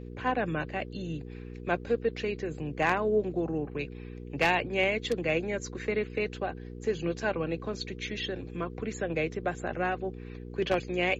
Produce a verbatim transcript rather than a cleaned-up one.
pharamaka iyi maperpetrators ngaaongororwe nyaya yacho ngainyatsokuferefetwa sezvinotaurwa neconstitution. Mapurisa ngaite basa ravo kuitira kuti nyaya